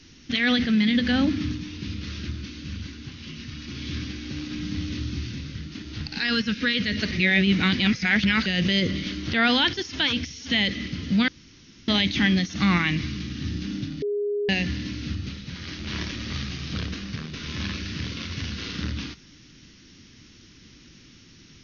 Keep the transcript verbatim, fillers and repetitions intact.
there like a minute ago. I was afraid that the Gary I'm sorry, not good, but there are lots of spikes that weren't until I turned this on. Uh,